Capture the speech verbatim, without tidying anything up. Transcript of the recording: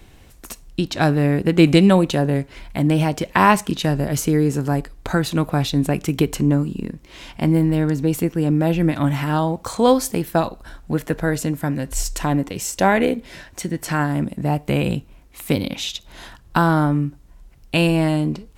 each other, that they didn't know each other, and they had to ask each other a series of like personal questions, like to get to know you. And then there was basically a measurement on how close they felt with the person from the time that they started to the time that they finished. Um, and